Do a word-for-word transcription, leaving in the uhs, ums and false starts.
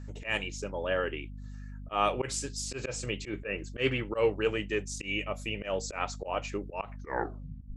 uncanny similarity, uh, which suggests to me two things. Maybe Roe really did see a female Sasquatch who walked